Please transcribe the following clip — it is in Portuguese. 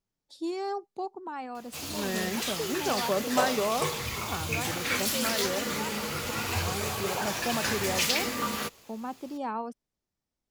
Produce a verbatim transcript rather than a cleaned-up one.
que é um pouco maior assim. É, então, então quanto maior, ah, quanto maior, mas com material já? Com material.